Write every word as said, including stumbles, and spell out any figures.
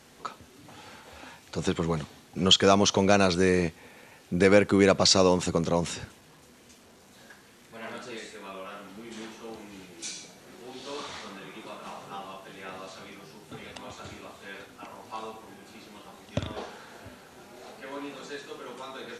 Entonces, pues bueno, nos quedamos con ganas de, de ver qué hubiera pasado once contra once. Buenas noches. Se valoran muy mucho un punto donde el equipo ha trabajado, ha peleado, ha sabido sufrir, no ha sabido hacer, arropado por muchísimos aficionados. Qué bonito es esto, pero cuánto hay que